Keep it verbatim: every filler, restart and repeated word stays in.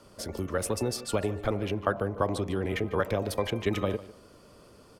Include restlessness, sweating, tunnel vision, heartburn, problems with urination, erectile dysfunction, gingivitis.